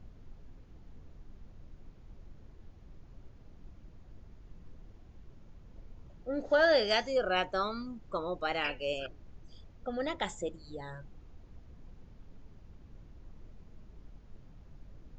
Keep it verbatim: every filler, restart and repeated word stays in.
Un juego de gato y ratón como para que... Como una cacería.